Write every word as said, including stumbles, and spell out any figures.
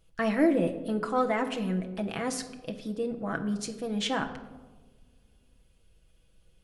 I heard it and called after him and asked if he didn't want me to finish up.